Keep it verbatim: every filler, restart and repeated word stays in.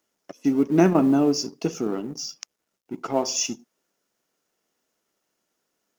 She would never know the difference because she